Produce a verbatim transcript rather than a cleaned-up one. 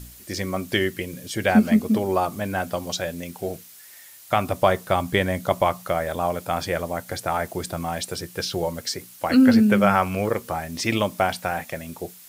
kriittisimman tyypin sydämeen, kun tullaan, mennään tuommoiseen niin kuin kantapaikkaan, pieneen kapakkaan ja lauletaan siellä vaikka sitä aikuista naista sitten suomeksi, vaikka mm. sitten vähän murtaen, niin silloin päästään ehkä niin kuin